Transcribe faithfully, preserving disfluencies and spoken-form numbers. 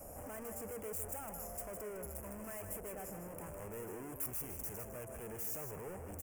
많이 기대되시죠? 저도 정말 기대가 됩니다. 어, 내일 오후 두 시 제작 발표를 시작으로